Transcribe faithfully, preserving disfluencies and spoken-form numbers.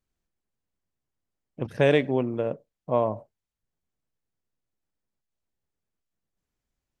الخارج وال اه